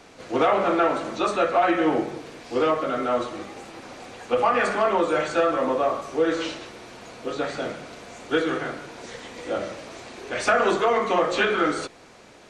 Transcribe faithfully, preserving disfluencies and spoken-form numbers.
without announcement, just like I do without an announcement. The funniest one was Ihsan Ramadan. Where is she? Where's Ihsan? Raise your hand. Yeah. Ihsan was going to her children's